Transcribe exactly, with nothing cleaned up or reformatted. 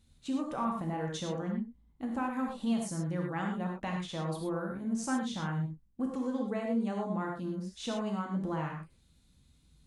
She looked often at her children and thought how handsome their rounded-up back shells were in the sunshine, with the little red and yellow markings showing on the black.